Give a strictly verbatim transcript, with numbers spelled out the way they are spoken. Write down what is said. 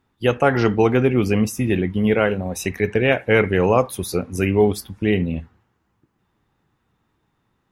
Я также благодарю заместителя Генерального секретаря Эрви Ладсуса за его выступление.